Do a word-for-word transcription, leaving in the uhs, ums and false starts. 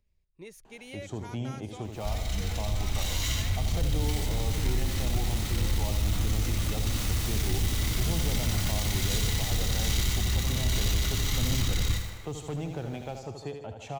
एक सौ तीन, एक सौ चार पास होता है। अक्सर जो पेरेंट्स हैं वो हमसे ये सवाल पूछते हैं कि जब बच्चे को बहुत ज़्यादा नुकसान हो जाए तो कहा जाता है कि उसको स्पंजिंग करें, उसको स्पंजिंग करें। तो स्पंजिंग करने का सबसे अच्छा